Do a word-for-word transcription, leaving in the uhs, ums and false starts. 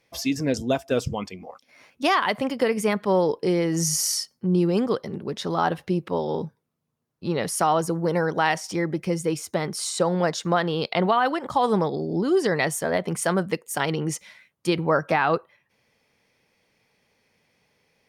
season has left us wanting more. Yeah, I think a good example is New England, which a lot of people, you know, saw as a winner last year because they spent so much money. And while I wouldn't call them a loser necessarily, I think some of the signings did work out.